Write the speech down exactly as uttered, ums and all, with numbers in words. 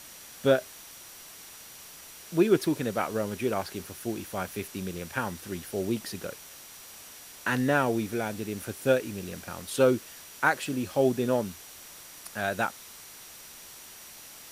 But we were talking about Real Madrid asking for forty-five, fifty million pounds three, four weeks ago. And now we've landed him for thirty million pounds. So actually holding on uh, that